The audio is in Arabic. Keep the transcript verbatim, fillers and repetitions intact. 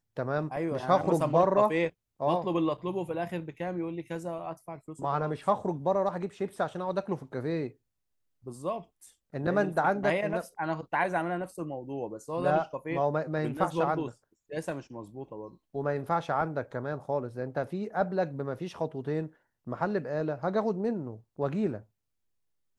تمام، ايوه مش يعني انا هخرج مثلا بروح بره. كافيه، اه، بطلب اللي اطلبه، في الاخر بكام يقول لي كذا، ادفع الفلوس ما انا مش وخلاص. هخرج بره اروح اجيب شيبسي عشان اقعد اكله في الكافيه. بالظبط. ما هي انما دي انت الفكره، ما عندك هي إن... نفس، انا كنت عايز اعملها نفس الموضوع، بس هو ده مش لا، ما كافيه. هو ما, ما والناس ينفعش برضو عندك. السياسه مش مظبوطه برضو. وما ينفعش عندك كمان خالص، انت في قبلك بما فيش خطوتين محل بقالة هاجي اخد منه واجيلك.